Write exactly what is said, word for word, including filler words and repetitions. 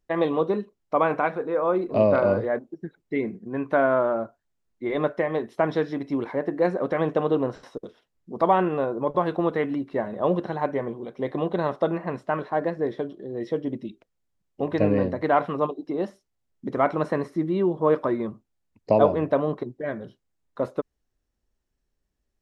تعمل موديل. طبعا انت عارف الاي اي انت اه اه يعني بتقسم حاجتين، ان انت يا اما بتعمل تستعمل شات جي بي تي والحاجات الجاهزه، او تعمل انت موديل من الصفر. وطبعا الموضوع هيكون متعب ليك يعني، او ممكن تخلي حد يعمله لك، لكن ممكن هنفترض ان احنا نستعمل حاجه جاهزه زي شات زي شات جي بي تي. ممكن انت تمام. كده عارف نظام الاي تي اس، بتبعت له مثلا السي في وهو يقيمه. او طبعا. انت ممكن تعمل